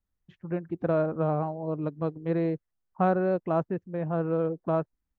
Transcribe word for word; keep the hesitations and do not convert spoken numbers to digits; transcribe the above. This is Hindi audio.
स्टूडेंट की तरह रहा हूँ, और लगभग मेरे हर क्लासेस में, हर क्लास